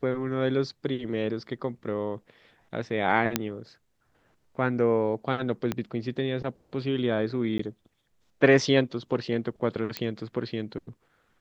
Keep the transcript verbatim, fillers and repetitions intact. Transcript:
Fue uno de los primeros que compró hace años, cuando, cuando pues Bitcoin sí tenía esa posibilidad de subir trescientos por ciento, cuatrocientos por ciento.